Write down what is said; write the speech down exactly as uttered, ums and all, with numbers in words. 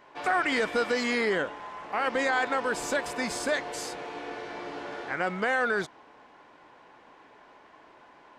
thirtieth of the year. R B I number sixty-six. And the Mariners